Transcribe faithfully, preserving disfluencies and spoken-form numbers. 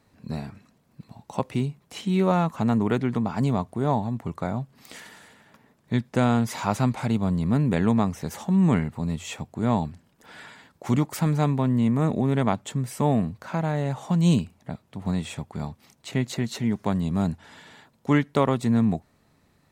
네, 뭐 커피, 티와 관한 노래들도 많이 왔고요. 한번 볼까요? 일단 사삼팔이 번님은 멜로망스의 선물 보내주셨고요. 구육삼삼 번님은 오늘의 맞춤송 카라의 허니라고 보내주셨고요. 칠칠칠육 번님은 꿀 떨어지는 목